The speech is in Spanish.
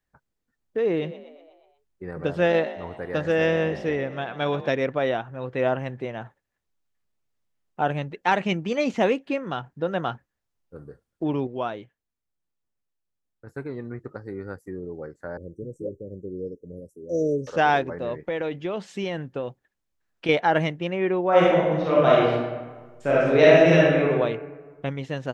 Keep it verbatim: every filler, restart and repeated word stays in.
Sí. Y de verdad me, Entonces, me gustaría esa entonces sí, ir. me, me gustaría ir para allá. Me gustaría ir a Argentina. Argenti- Argentina y ¿sabéis quién más? ¿Dónde más? ¿Dónde? Uruguay. Pasa que yo no he visto casi videos así de Uruguay. O sea, Argentina sí he visto gente videos de cómo es la ciudad, pero de Uruguay no he Exacto. visto. Pero yo siento que Argentina y Uruguay es como un solo país. O sea, si hubiera Argentina, también Uruguay. Es mi sensación.